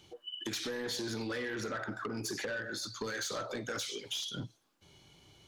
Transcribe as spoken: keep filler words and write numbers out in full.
experiences and layers that I can put into characters to play. So I think that's really interesting.